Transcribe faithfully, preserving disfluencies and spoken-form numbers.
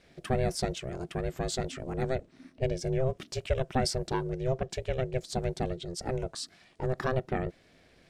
the twentieth century or the twenty-first century, whenever it is in your particular place and time with your particular gifts of intelligence and looks and the kind of parent